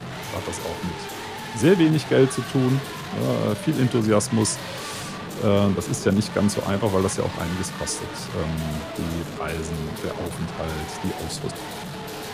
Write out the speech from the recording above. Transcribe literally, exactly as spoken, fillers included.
hat das auch mit sehr wenig Geld zu tun, ja, viel Enthusiasmus. Äh, das ist ja nicht ganz so einfach, weil das ja auch einiges kostet. Ähm, die Reisen, der Aufenthalt, die Ausrüstung.